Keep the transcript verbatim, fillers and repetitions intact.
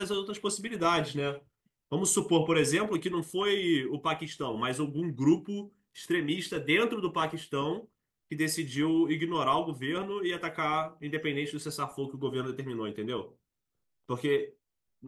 outras possibilidades, né? Vamos supor, por exemplo, que não foi o Paquistão, mas algum grupo extremista dentro do Paquistão que decidiu ignorar o governo e atacar, independente do cessar-fogo que o governo determinou, entendeu? Porque